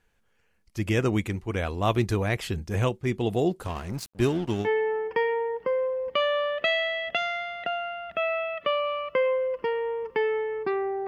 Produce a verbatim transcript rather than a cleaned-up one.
Together we can put our love into action to help people of all kinds build or...